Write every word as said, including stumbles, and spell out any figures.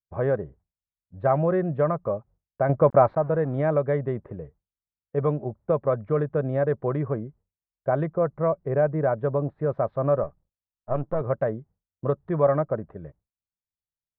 ଭୟରେ ଜାମୋରିନ୍ ଜଣକ ତାଙ୍କ ପ୍ରାସାଦରେ ନିଆଁ ଲଗାଇ ଦେଇଥିଲେ ଏବଂ ଉକ୍ତ ପ୍ରଜ୍ୱଳିତ ନିଆଁରେ ପୋଡ଼ି ହୋଇ କାଲିକଟ୍ର ଏରାଦୀ ରାଜବଂଶୀୟ ଶାସନର ଅନ୍ତ ଘଟାଇ ମୃତ୍ୟୁବରଣ କରିଥିଲେ।